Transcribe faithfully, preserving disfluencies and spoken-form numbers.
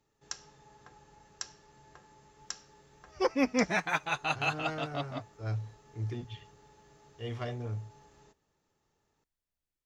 Ah, tá. Entendi. E aí vai no...